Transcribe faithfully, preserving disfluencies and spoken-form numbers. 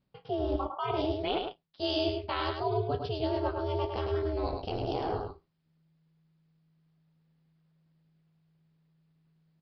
que parece que está con un cuchillo debajo de la cama. No, qué miedo.